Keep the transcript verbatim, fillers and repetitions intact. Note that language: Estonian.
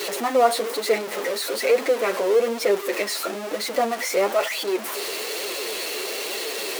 Mäluasutuse infokeskus, eelkõige aga uurimis- ja õppekeskkond, südameks jääb arhiiv.